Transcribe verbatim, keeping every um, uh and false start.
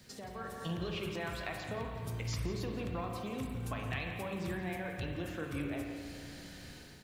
Ever English Exams Expo, exclusively brought to you by nine point oh niner English Review.